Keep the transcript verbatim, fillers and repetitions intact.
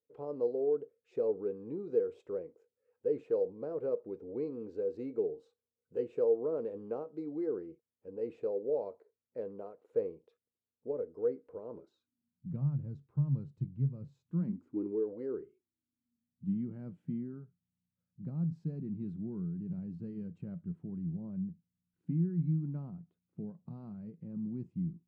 upon the Lord shall renew their strength. They shall mount up with wings as eagles. They shall run and not be weary, and they shall walk and not faint. What a great promise. God has promised to give us strength when we're weary. Do you have fear? God said in His Word in Isaiah chapter forty-one, "Fear you not, for I am with you.